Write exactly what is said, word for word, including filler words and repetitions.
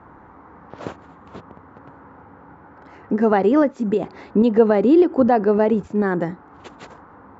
Говорила тебе, не говорили, куда говорить надо?